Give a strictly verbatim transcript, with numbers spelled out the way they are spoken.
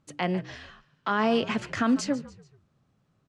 And I have come to